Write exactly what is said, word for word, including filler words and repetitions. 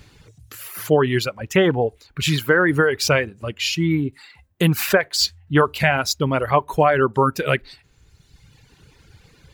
four years at my table, but she's very, very excited. Like she infects your cast, no matter how quiet or burnt it. Like